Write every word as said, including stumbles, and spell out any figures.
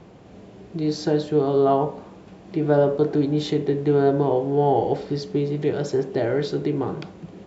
this size will allow developer to initiate the development of more office space if they assess there is a demand